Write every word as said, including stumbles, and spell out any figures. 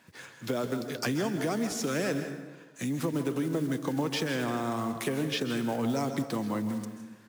והיום גם ישראל, אם כבר מדברים על מקומות שהקרן שלהם עולה פתאום,